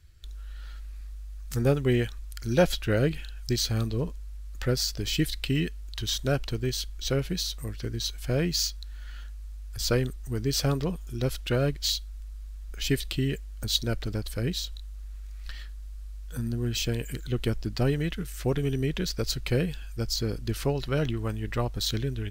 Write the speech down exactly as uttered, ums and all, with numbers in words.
And then we left drag this handle, press the shift key to snap to this surface or to this face. Same with this handle, left drag, shift key and snap to that face. And we'll look at the diameter, forty millimeters, that's okay. That's a default value when you drop a cylinder